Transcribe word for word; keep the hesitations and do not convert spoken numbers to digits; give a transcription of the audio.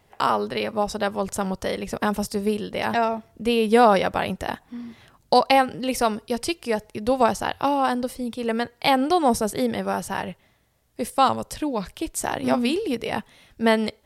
aldrig vara så där våldsam mot dig, liksom, även fast du vill det. Ja. Det gör jag bara inte. Mm. Och en, liksom, jag tycker ju att då var jag så här, ja, ah, ändå fin kille, men ändå någonstans i mig var jag så här, fy fan vad tråkigt så här. Mm. Jag vill ju det. Men